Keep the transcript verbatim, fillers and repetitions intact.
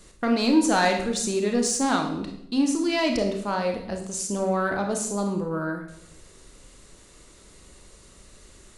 From the inside proceeded a sound, easily identified as the snore of a slumberer.